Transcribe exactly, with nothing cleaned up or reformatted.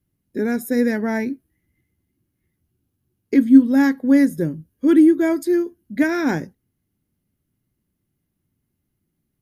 Did I say that right? If you lack wisdom, who do you go to? God.